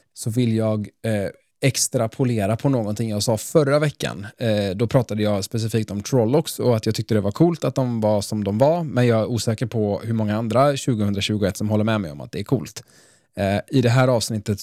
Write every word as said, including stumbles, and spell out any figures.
så vill jag eh, extrapolera på någonting jag sa förra veckan. Eh, då pratade jag specifikt om Trollocs och att jag tyckte det var coolt att de var som de var, men jag är osäker på hur många andra tjugohundratjugoett som håller med mig om att det är coolt. Eh, I det här avsnittet